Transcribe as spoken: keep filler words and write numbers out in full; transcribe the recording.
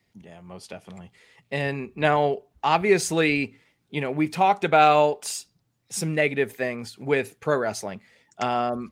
Yeah, most definitely. And now, obviously, you know, we've talked about some negative things with pro wrestling. Um,